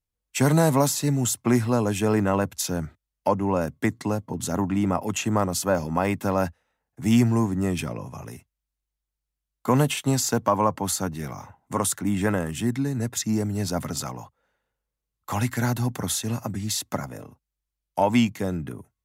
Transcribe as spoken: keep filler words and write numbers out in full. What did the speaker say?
Černé vlasy mu splihle ležely na lebce, odulé pytle pod zarudlýma očima na svého majitele výmluvně žalovali. Konečně se Pavla posadila, v rozklížené židli nepříjemně zavrzalo. Kolikrát ho prosila, aby jí spravil. O víkendu,